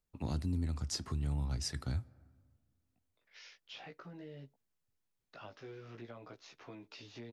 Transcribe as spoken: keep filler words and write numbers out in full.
뭐 아드님이랑 같이 본 영화가 있을까요? 최근에 아들이랑 같이 본